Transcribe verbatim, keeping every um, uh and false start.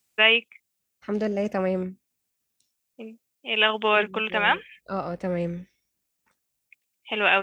ازيك؟ الحمد لله تمام. ايه الاخبار؟ كله تمام. اه اه تمام. حلو قوي.